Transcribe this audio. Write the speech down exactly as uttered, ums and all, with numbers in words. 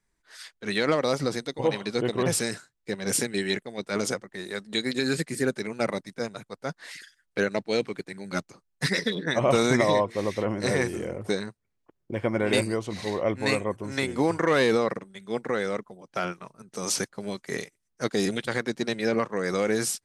Pero yo la verdad lo siento como Oh, animalitos qué que cruel. merecen, que merecen vivir como tal, o sea, porque yo, yo, yo, yo sí quisiera tener una ratita de mascota, pero no puedo porque tengo un gato. Ah, Entonces, no, te lo terminarías. este, Le generarías nin- miedo al pobre, al pobre ni- ningún ratoncito. roedor, ningún roedor como tal, ¿no? Entonces, como que, ok, mucha gente tiene miedo a los roedores